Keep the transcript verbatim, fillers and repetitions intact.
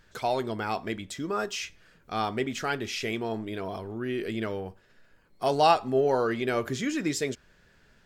calling them out maybe too much, uh, maybe trying to shame them, you know, a re- you know, a lot more, you know, because usually these things,